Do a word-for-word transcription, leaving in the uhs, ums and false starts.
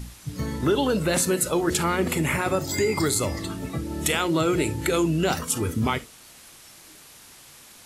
Little investments over time can have a big result. Download and go nuts with Microsoft.